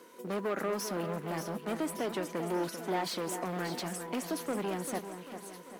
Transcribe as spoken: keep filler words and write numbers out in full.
Ve borroso y nublado, ve destellos de luz, flashes o manchas. Estos podrían ser